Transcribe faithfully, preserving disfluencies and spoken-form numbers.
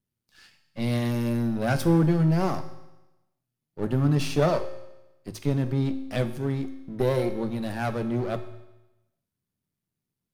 And that's what we're doing now. We're doing this show. It's going to be every day we're going to have a new episode.